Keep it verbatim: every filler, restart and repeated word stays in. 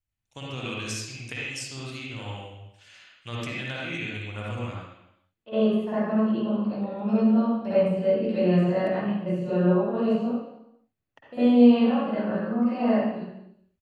con dolores intensos y no, no tienen alivio de ninguna forma. Exactamente, y como que en un momento pensé y quería ser anestesiólogo por eso, pero después como que